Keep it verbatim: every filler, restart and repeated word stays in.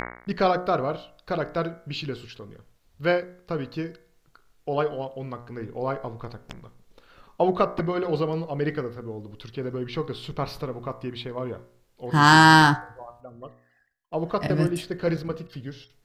Bir karakter var. Karakter bir şeyle suçlanıyor. Ve tabii ki olay onun hakkında değil. Olay avukat hakkında. Avukat da böyle o zamanın Amerika'da tabii oldu bu. Türkiye'de böyle bir şey yok da süperstar avukat diye bir şey var ya. Orada ha. Var. Avukat da evet. Böyle işte karizmatik figür.